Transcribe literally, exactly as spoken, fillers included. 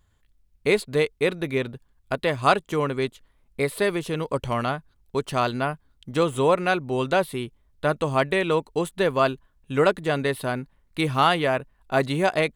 ਇਸ ਦੇ ਇਰਦ ਗਿਰਦ ਅਤੇ ਹਰ ਚੋਣ ਵਿੱਚ ਇਸੇ ਵਿਸ਼ੇ ਨੂੰ ਉਠਾਉਣਾ, ਉਛਾਲਨਾ, ਜੋ ਜ਼ੋਰ ਨਾਲ ਬੋਲਦਾ ਸੀ ਤਾਂ ਤੁਹਾਡੇ ਲੋਕ ਉਸ ਦੇ ਵੱਲ ਲੁੜ੍ਹਕ ਜਾਂਦੇ ਸਨ ਕਿ ਹਾਂ ਯਾਰ ਅਜਿਹਾ ਇੱਕ